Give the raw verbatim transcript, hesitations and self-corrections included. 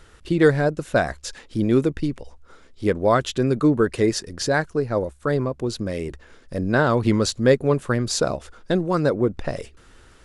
Peter had the facts. He knew the people. He had watched in the Goober case exactly how a frame-up was made, and now he must make one for himself, and one that would pay.